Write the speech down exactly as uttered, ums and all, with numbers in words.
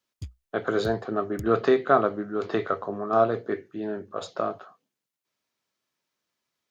È presente una biblioteca, la Biblioteca Comunale Peppino Impastato.